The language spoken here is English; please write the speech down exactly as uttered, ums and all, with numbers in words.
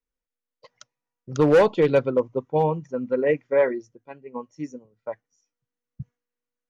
The water level of the ponds and the lake varies depending on seasonal effects.